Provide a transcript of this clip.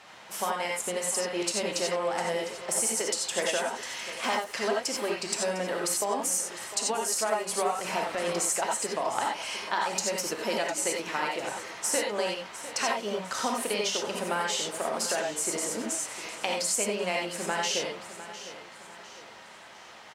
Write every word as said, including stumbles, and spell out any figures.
Finance Minister, the Attorney-General and the Assistant Treasurer have collectively determined a response to what Australians rightly have been disgusted by uh, in terms of the P W C behaviour. Certainly taking confidential information from Australian citizens and sending that information